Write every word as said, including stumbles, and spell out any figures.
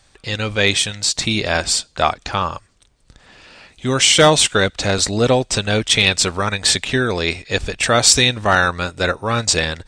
innovations t s dot com. Your shell script has little to no chance of running securely if it trusts the environment that it runs in